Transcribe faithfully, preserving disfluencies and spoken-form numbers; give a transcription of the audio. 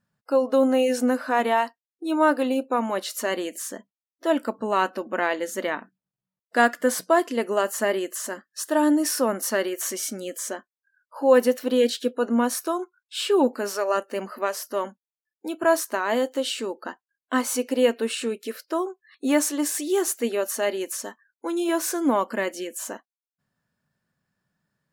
Колдуны из Нахаря не могли помочь царице, только плату брали зря. Как-то спать легла царица, странный сон царицы снится. Ходит в речке под мостом щука с золотым хвостом. Непростая эта щука, а секрет у щуки в том, если съест ее царица, у нее сынок родится.